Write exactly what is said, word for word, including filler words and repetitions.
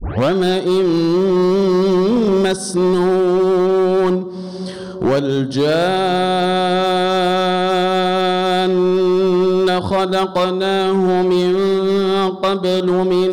وماء مسنون والجان خلقناه من قبل من